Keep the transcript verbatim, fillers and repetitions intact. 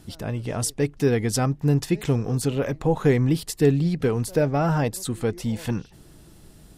nicht einige Aspekte der gesamten Entwicklung unserer Epoche im Licht der Liebe und der Wahrheit zu vertiefen.